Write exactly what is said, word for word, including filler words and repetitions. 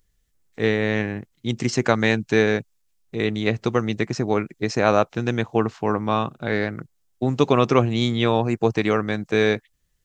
eh, intrínsecamente, eh, y esto permite que se, vol- que se adapten de mejor forma eh, junto con otros niños y posteriormente